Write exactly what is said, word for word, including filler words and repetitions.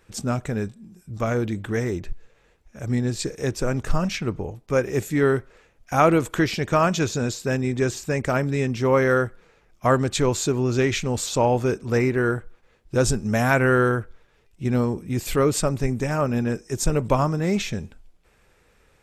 It's not going to biodegrade. I mean, it's it's unconscionable. But if you're out of Krishna consciousness, then you just think, I'm the enjoyer, our material civilization will solve it later, doesn't matter. You know, you throw something down and it, it's an abomination.